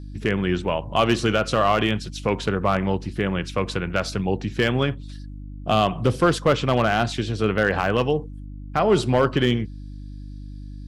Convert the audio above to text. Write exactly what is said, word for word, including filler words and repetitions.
multifamily as well. Obviously, that's our audience. It's folks that are buying multifamily. It's folks that invest in multifamily. Um, the first question I want to ask you is just at a very high level. How is marketing